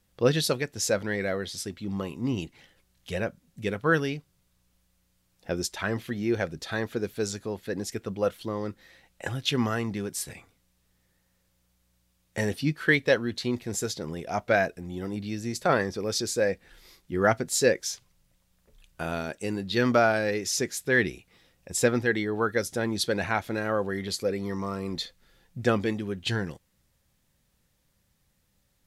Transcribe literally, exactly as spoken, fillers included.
But let yourself get the seven or eight hours of sleep you might need. Get up, get up early. Have this time for you. Have the time for the physical fitness. Get the blood flowing. And let your mind do its thing. And if you create that routine consistently up at, and you don't need to use these times, but let's just say you're up at six, uh, in the gym by six thirty. At seven thirty, your workout's done. You spend a half an hour where you're just letting your mind dump into a journal.